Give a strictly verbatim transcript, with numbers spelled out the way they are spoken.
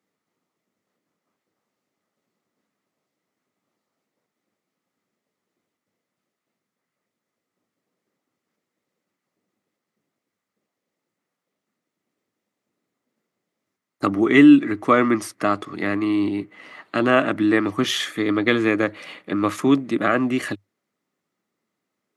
طب وإيه الrequirements بتاعته؟ يعني أنا قبل ما أخُش في مجال زي ده، المفروض يبقى عندي خل